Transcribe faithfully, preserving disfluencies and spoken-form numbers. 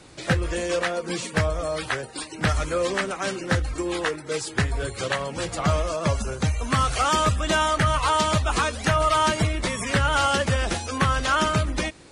الغيرة بشفافه معلول عنك تقول بس بذكرى متعافه. ما خاف لا معاب حق ورايد زياده ما نام